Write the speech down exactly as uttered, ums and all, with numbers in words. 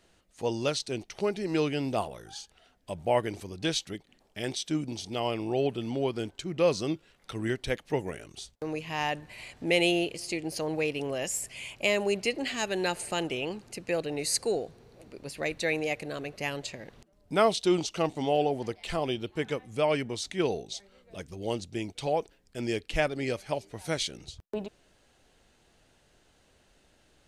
for less than twenty million dollars, a bargain for the district and students now enrolled in more than two dozen career tech programs. We had many students on waiting lists, and we didn't have enough funding to build a new school. It was right during the economic downturn. Now students come from all over the county to pick up valuable skills, like the ones being taught in the Academy of Health Professions.